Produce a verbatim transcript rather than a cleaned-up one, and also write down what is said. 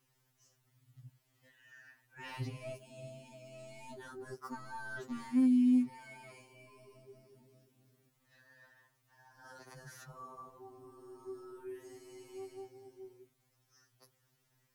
Ready on the cold night of the forest.